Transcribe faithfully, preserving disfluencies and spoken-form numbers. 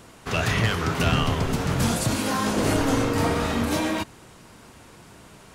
The hammer down.